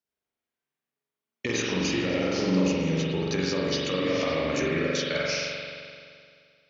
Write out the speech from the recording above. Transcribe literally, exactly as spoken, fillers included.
És considerat un dels millors porters de la història per la majoria d'experts.